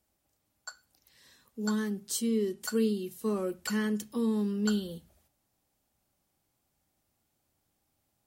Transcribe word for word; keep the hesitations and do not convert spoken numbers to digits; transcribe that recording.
One, two, three, four, count on me.